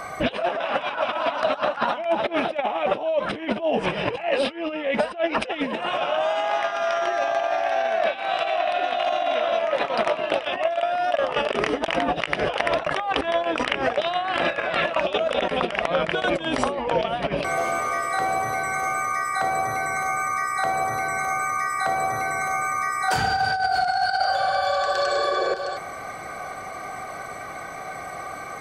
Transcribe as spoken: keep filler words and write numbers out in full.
Welcome to Hard Hog, people. That's really exciting.